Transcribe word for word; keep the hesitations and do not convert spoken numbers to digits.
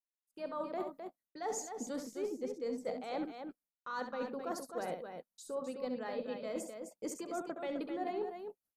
इसके अबाउट है प्लस जो डिस्टेंस है M M R by two का square, so we can write it as इसके अबाउट परपेंडिकुलर है